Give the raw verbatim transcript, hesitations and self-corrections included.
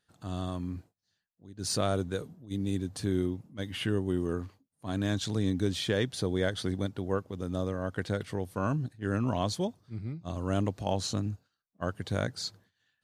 Um, we decided that we needed to make sure we were financially in good shape, so we actually went to work with another architectural firm here in Roswell, mm-hmm. uh, Randall Paulson Architects.